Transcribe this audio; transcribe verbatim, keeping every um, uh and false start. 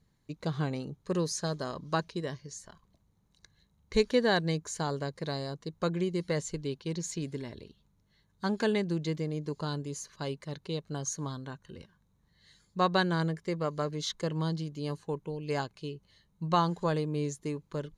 की कहानी भरोसा दा बाकी दा हिस्सा। ठेकेदार ने एक साल का किराया ते पगड़ी के पैसे दे के रसीद लै लई। अंकल ने दूजे दिन ही दुकान की सफाई करके अपना समान रख लिया। बाबा नानक ते बाबा विश्वकर्मा जी दियां फोटो लिया के बैंक वाले मेज़ के उपर